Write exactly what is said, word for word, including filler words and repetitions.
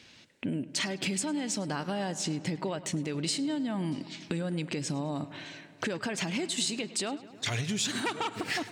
좀 잘 개선해서 나가야지 될 것 같은데 우리 신현영 의원님께서 그 역할을 잘 해주시겠죠? 잘 해주시겠죠.